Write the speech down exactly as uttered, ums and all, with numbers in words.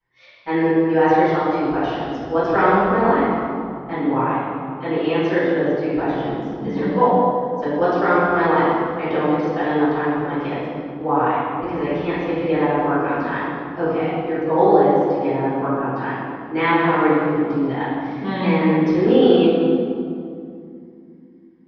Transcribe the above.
And you ask yourself two questions. What's wrong with my life and why? And the answer to those two questions is your goal. So what's wrong with my life? I don't get to spend enough time with my kids. Why? Because I can't seem to get out of work on time. Okay, your goal is to get out of work on time. Now how are you gonna do that? Mm. And to me,